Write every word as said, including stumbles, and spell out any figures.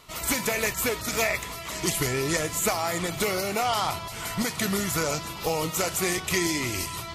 sind der letzte Dreck. Ich will jetzt einen Döner mit Gemüse und Tzatziki.